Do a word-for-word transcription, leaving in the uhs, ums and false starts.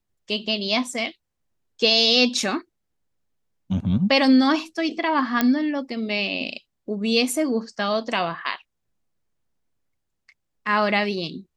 qué quería hacer, qué he hecho, Ujú. pero no estoy trabajando en lo que me hubiese gustado trabajar. Ahora bien.